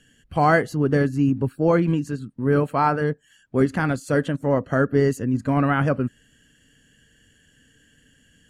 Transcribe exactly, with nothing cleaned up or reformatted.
parts where there's the before he meets his real father, where he's kind of searching for a purpose and he's going around helping